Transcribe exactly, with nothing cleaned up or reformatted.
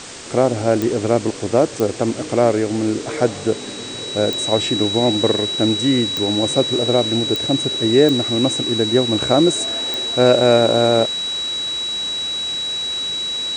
إقرارها لإضراب القضاة تم إقرار يوم الأحد تسعة وعشرين نوفمبر تمديد ومواصلة الإضراب لمدة خمسة أيام. نحن نصل إلى اليوم الخامس.